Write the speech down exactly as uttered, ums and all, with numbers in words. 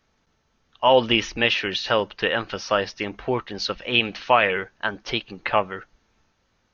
All these measures help to emphasize the importance of aimed fire and taking cover.